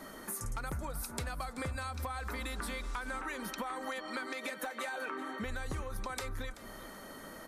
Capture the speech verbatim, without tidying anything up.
And a puss in a bag, me not fall for the chick. And a rims pan whip, make me get a gal. Me not use money clip.